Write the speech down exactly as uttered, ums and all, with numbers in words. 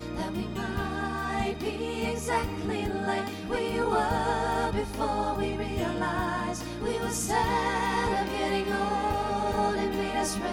that we might be exactly like we were before we realized we were sad of getting old. It made us